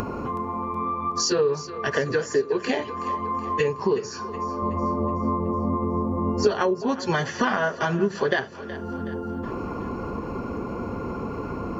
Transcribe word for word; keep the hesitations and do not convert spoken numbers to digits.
So I can just say, okay, then close. So I will go to my file and look for that.